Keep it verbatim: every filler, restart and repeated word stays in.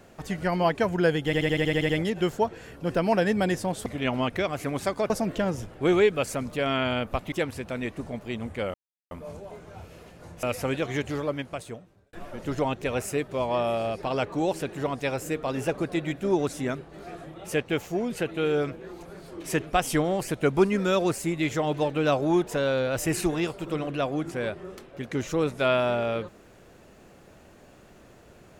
Particulièrement à cœur, vous l'avez gagné deux fois, notamment l'année de ma naissance. Particulièrement à cœur, hein, c'est mon cinquante. soixante-quinze. Oui, oui, bah, ça me tient particulièrement cette année, tout compris. Donc, euh, ça, ça veut dire que j'ai toujours la même passion. Je suis toujours intéressé par, euh, par la course, toujours intéressé par les à côté du Tour aussi. Hein. Cette foule, cette, euh, cette passion, cette bonne humeur aussi des gens au bord de la route, euh, assez sourire tout au long de la route, c'est quelque chose de...